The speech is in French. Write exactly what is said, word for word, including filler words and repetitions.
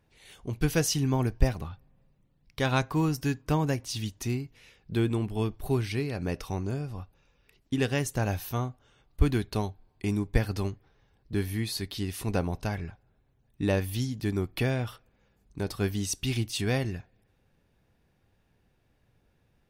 on peut facilement le perdre, car à cause de tant d'activités, de nombreux projets à mettre en œuvre, il reste à la fin peu de temps et nous perdons de vue ce qui est fondamental, la vie de nos cœurs, notre vie spirituelle.